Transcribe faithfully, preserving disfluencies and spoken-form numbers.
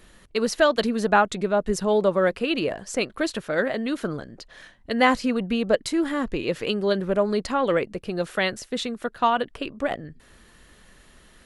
It was felt that he was about to give up his hold over Acadia, Saint Christopher, and Newfoundland, and that he would be but too happy if England would only tolerate the King of France fishing for cod at Cape Breton.